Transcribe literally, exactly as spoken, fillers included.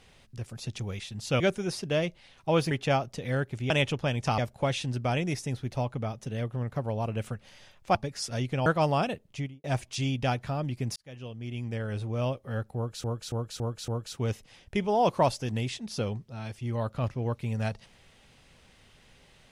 different situations. So go through this today. Always reach out to Eric if you have financial planning topics. If you have questions about any of these things we talk about today. We're going to cover a lot of different topics. Uh, you can Eric online at judy f g dot com. You can schedule a meeting there as well. Eric works, works, works, works, works with people all across the nation. So uh, if you are comfortable working in that